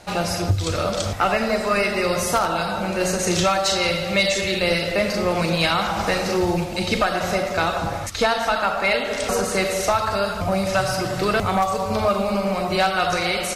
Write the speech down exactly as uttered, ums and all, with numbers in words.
Structură. Avem nevoie de o sală unde să se joace meciurile pentru România, pentru echipa de Fed Cup. Chiar fac apel să se facă o infrastructură. Am avut numărul unu mondial la băieți.